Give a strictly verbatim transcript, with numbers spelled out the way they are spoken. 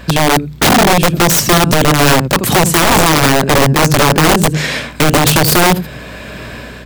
Je, comme je pense faire de la pop française, à la base de la base, des chansons